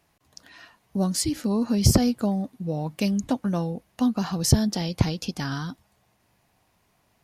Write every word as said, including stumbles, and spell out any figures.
黃師傅去西貢和敬篤路幫個後生仔睇跌打